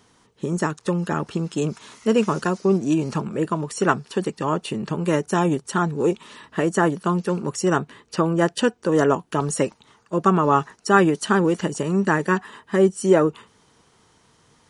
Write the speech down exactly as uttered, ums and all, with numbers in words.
譴責宗教偏見。一啲外交官、議員同美國穆斯林出席咗傳統嘅齋月餐會。喺齋月當中，穆斯林從日出到日落禁食。奧巴馬話齋月餐會提醒大家係自由